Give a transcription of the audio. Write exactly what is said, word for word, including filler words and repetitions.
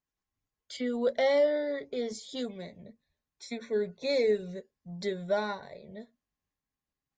To err is human, to forgive divine.